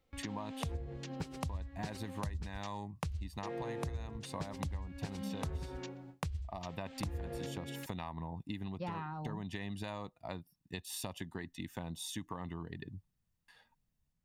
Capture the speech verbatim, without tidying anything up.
too much. But as of right now, he's not playing for them, so I have him going ten and six. Uh, that defense is just phenomenal. Even with yeah. Der- Derwin James out, uh, it's such a great defense, super underrated.